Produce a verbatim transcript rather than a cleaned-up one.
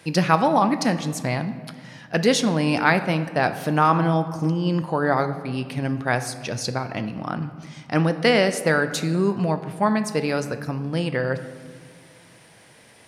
need to have a long attention span. Additionally, I think that phenomenal, clean choreography can impress just about anyone. And with this, there are two more performance videos that come later.